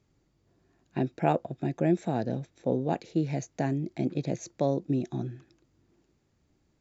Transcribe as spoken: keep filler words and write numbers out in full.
I'm proud of my grandfather for what he has done and it has spurred me on